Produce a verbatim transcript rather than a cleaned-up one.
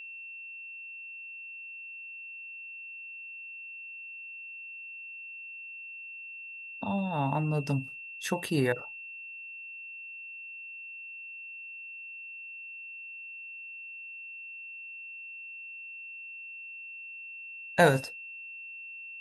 Aa, anladım. Çok iyi ya. Evet.